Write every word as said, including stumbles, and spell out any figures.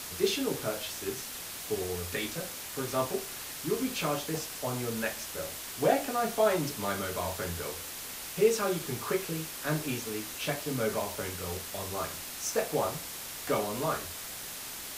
additional purchases for data, for example, you'll be charged this on your next bill. Where can I find my mobile phone bill? Here's how you can quickly and easily check your mobile phone bill online. Step one, go online.